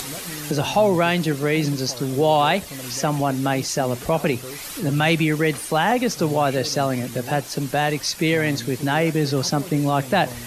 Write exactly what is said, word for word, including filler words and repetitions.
There's a whole range of reasons as to why someone may sell a property. There may be a red flag as to why they're selling it. They've had some bad experience with neighbours or something like that.